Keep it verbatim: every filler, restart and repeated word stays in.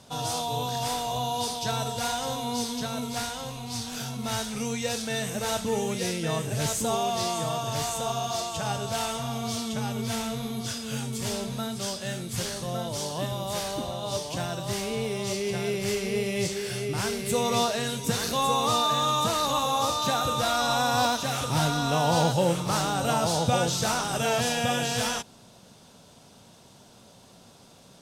من روی مهربونیات حساب کردم تو منو انتخاب کردی، من تو رو انتخاب کردم. اللهم رب شهر